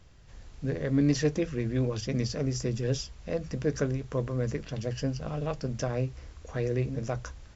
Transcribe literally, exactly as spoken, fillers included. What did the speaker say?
The administrative review was in its early stages and typically problematic transactions are allowed to die quietly in the dark